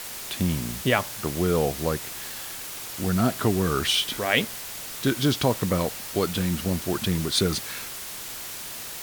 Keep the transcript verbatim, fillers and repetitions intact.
team. Yeah. The will, like we're not coerced. Right. Just talk about what James one fourteen, which says,